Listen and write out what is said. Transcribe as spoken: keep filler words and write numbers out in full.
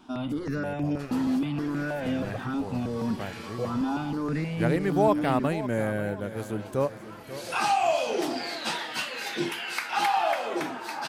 J'aurais aimé voir quand même euh, le résultat.